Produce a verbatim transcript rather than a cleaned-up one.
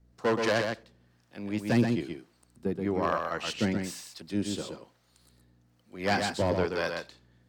project, and we thank you that you are our strength to do so. We ask, Father, that